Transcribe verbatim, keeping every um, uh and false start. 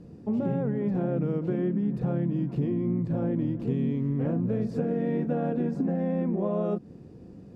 Mary had a baby, tiny king, tiny king, and they say that his name was